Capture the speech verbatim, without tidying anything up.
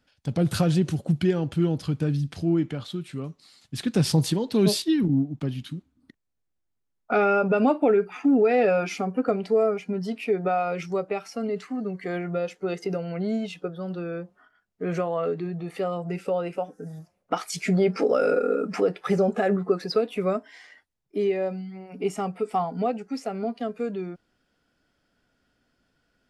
t'as pas le trajet pour couper un peu entre ta vie pro et perso, tu vois. Est-ce que t'as ce sentiment toi aussi ou, ou pas du tout? Euh, bah moi pour le coup ouais euh, je suis un peu comme toi, je me dis que bah je vois personne et tout donc euh, bah, je peux rester dans mon lit, j'ai pas besoin de euh, genre euh, de, de faire d'efforts d'efforts euh, particuliers pour euh, pour être présentable ou quoi que ce soit, tu vois. Et, euh, et c'est un peu enfin moi du coup ça me manque un peu de